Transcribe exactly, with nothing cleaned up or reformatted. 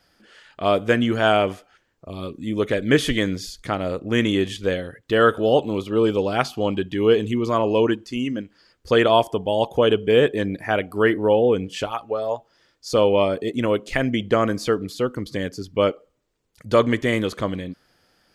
Uh, then you have, uh, you look at Michigan's kind of lineage there. Derek Walton was really the last one to do it, and he was on a loaded team and played off the ball quite a bit and had a great role and shot well. So, uh, it, you know, it can be done in certain circumstances, but Doug McDaniel's coming in.